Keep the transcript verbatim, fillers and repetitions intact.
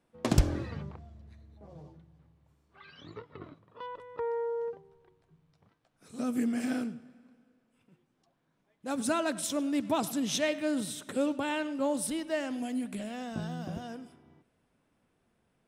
I love you, man. That was Alex from the Boston Shakers. Cool band. Go see them when you can.